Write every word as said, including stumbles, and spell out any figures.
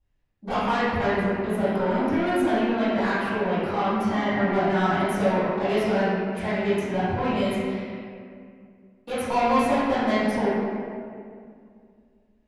the hard part is like, is like going through it, it's not even like the actual like content or whatnot. And so I guess what I'm trying to get to that point is it's almost like the mental